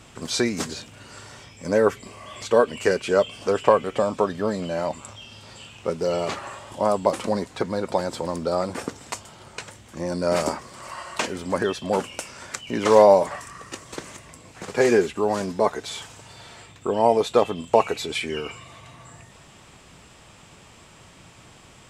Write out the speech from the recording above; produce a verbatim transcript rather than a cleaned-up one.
from seeds, and they're starting to catch up. They're starting to turn pretty green now, but uh, I'll have about twenty tomato plants when I'm done. And uh, here's, here's some more. These are all potatoes growing in buckets. Growing all this stuff in buckets this year.